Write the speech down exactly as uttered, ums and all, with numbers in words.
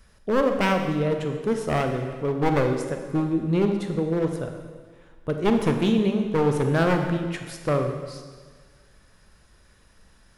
All about the edge of this island were willows that grew nearly to the water, but intervening there was a narrow beach of stones.